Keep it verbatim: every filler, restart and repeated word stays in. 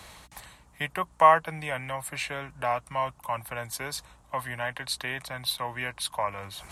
He took part in the unofficial Dartmouth conferences of United States and Soviet scholars.